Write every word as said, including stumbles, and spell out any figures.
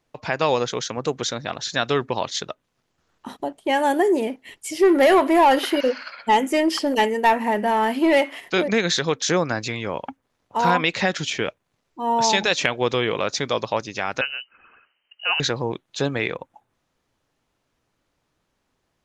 排到我的时候什么都不剩下了，剩下都是不好吃的。哦天呐，那你其实没有必要去南京吃南京大排档啊，因为对，那个时候只有南京有，它还哦没开出去。现哦在全国都有了，青岛的好几家，但是那个时候真没有。